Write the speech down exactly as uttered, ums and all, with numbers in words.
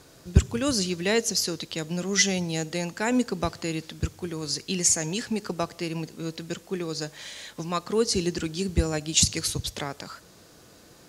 Туберкулеза является все-таки обнаружение ДНК микобактерий туберкулеза или самих микобактерий туберкулеза в мокроте или других биологических субстратах.